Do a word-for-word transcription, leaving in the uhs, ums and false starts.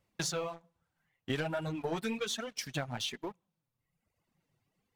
그래서 일어나는 모든 것을 주장하시고